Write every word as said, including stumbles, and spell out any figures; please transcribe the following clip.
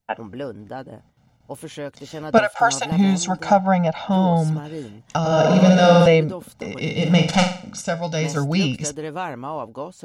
Hon blundade och försökte känna But a person who's recovering at home, uh, even though they, it, it may take several days or weeks,